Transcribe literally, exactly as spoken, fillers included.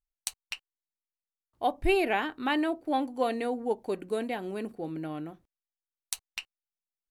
Opira mane okuong go ne owuok kod gonde ang'wen kuom nono.